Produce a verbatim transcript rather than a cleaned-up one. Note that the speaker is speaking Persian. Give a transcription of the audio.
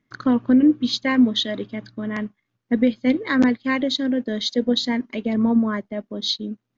کارکنان بیشتر مشارکت کنند و بهترین عملکردشان را داشته باشند اگر ما مودب باشیم.